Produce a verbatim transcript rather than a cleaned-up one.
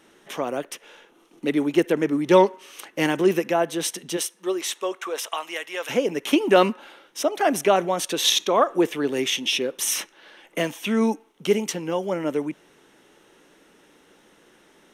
product. Maybe we get there, maybe we don't. And I believe that God just, just really spoke to us on the idea of, hey, in the kingdom, sometimes God wants to start with relationships, and through getting to know one another, we